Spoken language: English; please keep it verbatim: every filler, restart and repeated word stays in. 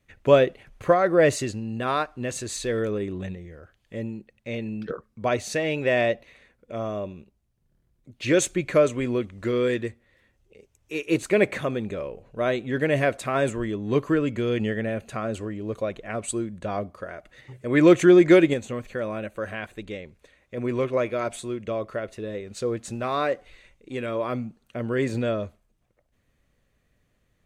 But progress is not necessarily linear. And and sure. by saying that, um, just because we look good, it's going to come and go, right? You're going to have times where you look really good, and you're going to have times where you look like absolute dog crap. And we looked really good against North Carolina for half the game, and we looked like absolute dog crap today. And so it's not, you know, I'm I'm raising a